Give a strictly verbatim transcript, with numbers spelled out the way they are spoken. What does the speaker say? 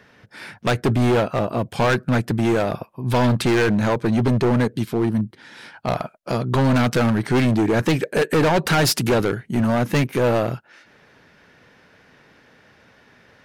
like to be a, a, a part, like to be a volunteer and help. And you've been doing it before even uh, uh, going out there on recruiting duty. I think it, it all ties together. You know, I think uh,